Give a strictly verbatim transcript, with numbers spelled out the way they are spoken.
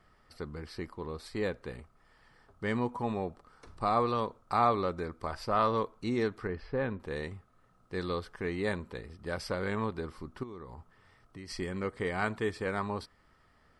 Hasta versículo siete. Vemos como Pablo habla del pasado y el presente de los creyentes. Ya sabemos del futuro, diciendo que antes éramos